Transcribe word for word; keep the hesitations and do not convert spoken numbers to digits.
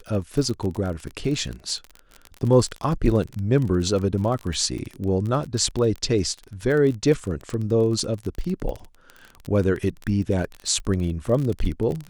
of physical gratifications. The most opulent members of a democracy will not display tastes very different from those of the people, whether it be that springing from the people